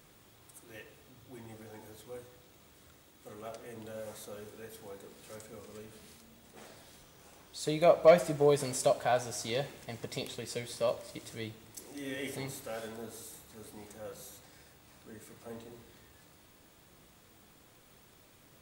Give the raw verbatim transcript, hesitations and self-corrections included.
that when everything his way. And uh, so that's why I got the trophy, I believe. So you got both your boys in stock cars this year, and potentially Sue stocks yet to be. Yeah, Ethan's starting his, his new cars ready for painting.